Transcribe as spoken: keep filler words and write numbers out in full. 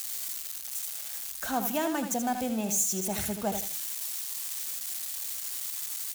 Cofia mai dyma be wnes i ddechrau gwerthu.